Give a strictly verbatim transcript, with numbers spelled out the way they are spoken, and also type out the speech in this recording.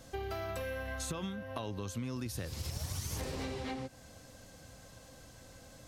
Som al dos mil disset.